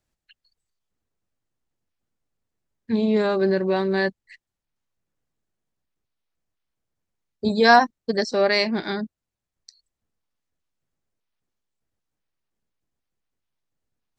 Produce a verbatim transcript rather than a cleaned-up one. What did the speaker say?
Iya, bener banget. Iya, sudah sore. Heeh.